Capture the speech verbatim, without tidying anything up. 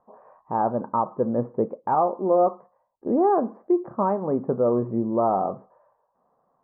Have an optimistic outlook. Yeah, speak kindly to those you love.